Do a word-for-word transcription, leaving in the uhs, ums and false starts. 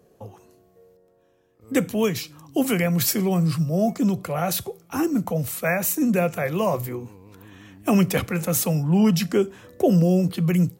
Depois, ouviremos Thelonious Monk no clássico I'm Confessing That I Love You. É uma interpretação lúdica, com Monk brincando